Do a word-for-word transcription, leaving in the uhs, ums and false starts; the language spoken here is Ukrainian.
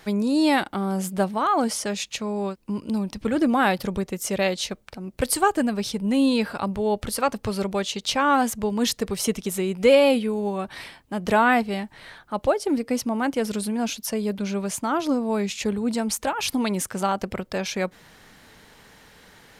Мені а, здавалося, що ну, типу, люди мають робити ці речі, там, працювати на вихідних або працювати в позаробочий час, бо ми ж типу, всі такі за ідею, на драйві. А потім в якийсь момент я зрозуміла, що це є дуже виснажливо і що людям страшно мені сказати про те, що я